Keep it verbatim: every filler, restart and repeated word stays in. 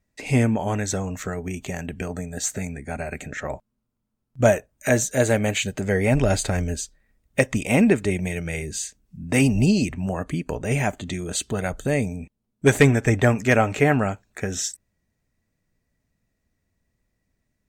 him on his own for a weekend building this thing that got out of control. But as as I mentioned at the very end last time, is at the end of Dave Made a Maze, they need more people. They have to do a split up thing. The thing that they don't get on camera, because